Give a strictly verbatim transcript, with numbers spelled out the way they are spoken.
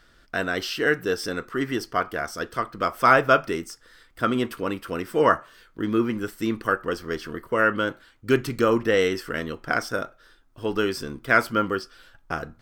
And I shared this in a previous podcast. I talked about five updates coming in twenty twenty-four. Removing the theme park reservation requirement, good-to-go days for annual pass holders and cast members, uh,